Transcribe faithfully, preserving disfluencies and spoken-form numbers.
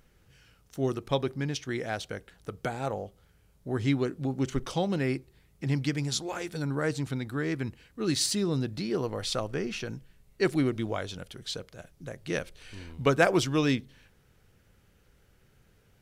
for the public ministry aspect, the battle, where he would, which would culminate in him giving his life and then rising from the grave and really sealing the deal of our salvation, if we would be wise enough to accept that that gift. Mm. But that was really